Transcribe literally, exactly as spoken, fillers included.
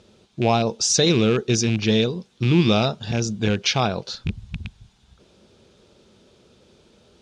While Sailor is in jail, Lula has their child.